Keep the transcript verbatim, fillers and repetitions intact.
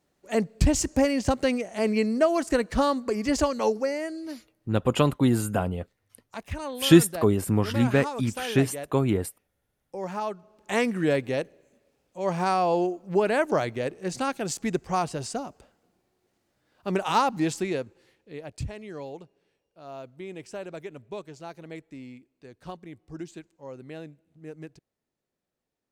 anticipating something and you know it's going to come, but you just don't know when. Na początku jest zdanie. Wszystko jest możliwe i wszystko jest. Or how angry I get, or how whatever I get, it's not going to speed the process up. I mean, obviously, a a ten-year-old uh, being excited about getting a book is not going to make the the company produce it or the mailing